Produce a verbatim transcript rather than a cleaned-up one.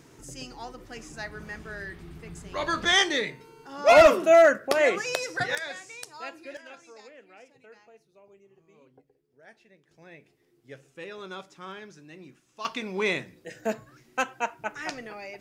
seeing all the places I remembered fixing. Rubber banding! Oh, oh third place! Really? Rubber yes. banding? Oh, that's good enough for a win, right? Third place was all we needed to be. Oh, Ratchet and Clank, you fail enough times and then you fucking win. I'm annoyed.